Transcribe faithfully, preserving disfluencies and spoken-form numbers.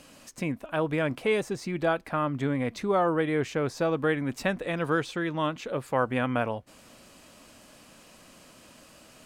sixteenth, I will be on K S S U dot com doing a two-hour radio show celebrating the tenth anniversary launch of Far Beyond Metal.